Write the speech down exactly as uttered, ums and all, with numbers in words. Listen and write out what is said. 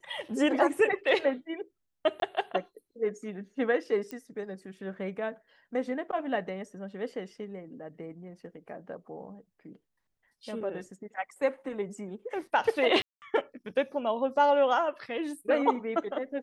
Deal accepté. Le deal. Les deals. Je vais chercher Supernatural, je regarde. Mais je n'ai pas vu la dernière saison. Je vais chercher les, la dernière, je regarde d'abord. Et puis, il n'y a pas de souci. Accepte le deal. Parfait. Peut-être qu'on en reparlera après, justement. Oui, oui, peut-être